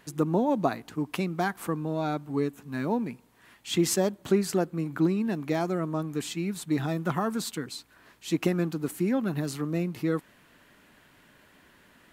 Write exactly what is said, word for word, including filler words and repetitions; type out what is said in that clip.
the Moabite who came back from Moab with Naomi. She said, "Please let me glean and gather among the sheaves behind the harvesters." She came into the field and has remained here